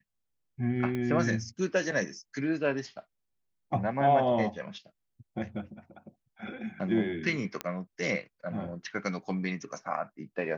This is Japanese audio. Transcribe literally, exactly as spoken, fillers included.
すいません、スクーターじゃないです。クルーザーでした。名前間違えちゃいました。あのペニーとか乗って、あの、はい、近くのコンビニとかさーって行ったり